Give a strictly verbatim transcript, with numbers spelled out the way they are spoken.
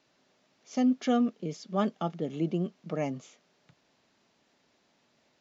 Centrum IS one of The leading brands